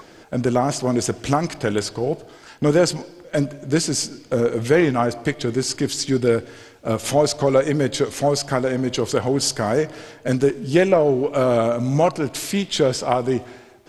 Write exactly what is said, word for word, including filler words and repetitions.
And the last one is a Planck telescope. Now there's, and this is a very nice picture. This gives you the uh, false color image, false color image of the whole sky. And the yellow uh, mottled features are the